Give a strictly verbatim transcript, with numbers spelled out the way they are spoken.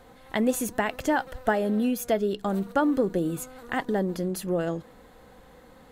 And this is backed up by a new study on bumblebees at London's Royal.